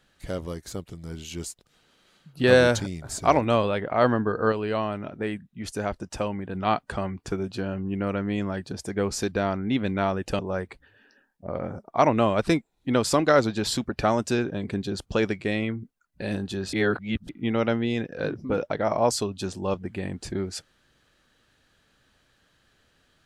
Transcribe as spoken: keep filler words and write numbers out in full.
have like something that is just yeah routine, so. I don't know, like I remember early on they used to have to tell me to not come to the gym, you know what I mean, like just to go sit down. And even now they tell like uh I don't know, I think, you know, some guys are just super talented and can just play the game and just air, you know what I mean, but like I also just love the game too, so.